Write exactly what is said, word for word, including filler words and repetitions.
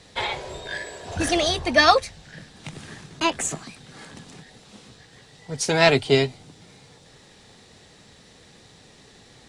He's gonna eat the goat? Excellent. What's the matter, kid?